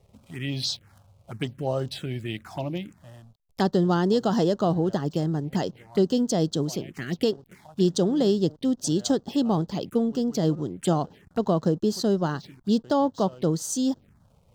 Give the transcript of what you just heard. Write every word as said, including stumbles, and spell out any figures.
It is a big blow to the economy. 達頓話呢個係一個好大嘅問題，對經濟造成打擊。而總理亦都指出希望提供經濟援助，不過佢必須話以多角度思